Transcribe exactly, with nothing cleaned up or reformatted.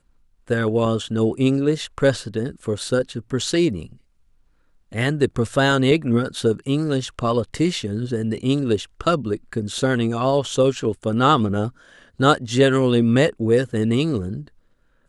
There was no English precedent for such a proceeding, and the profound ignorance of English politicians and the English public concerning all social phenomena not generally met with in England